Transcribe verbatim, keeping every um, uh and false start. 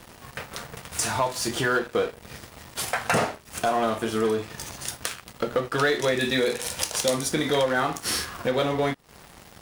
to help secure it, but I don't know if there's really a, a great way to do it. So I'm just going to go around, and what I'm going